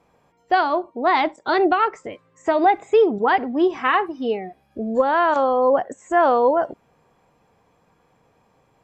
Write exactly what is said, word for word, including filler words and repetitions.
So let's unbox it. So let's see what we have here. Whoa, so